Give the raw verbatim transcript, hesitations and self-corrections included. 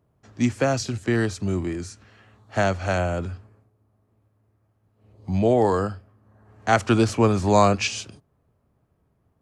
The Fast and Furious movies have had more after this one is launched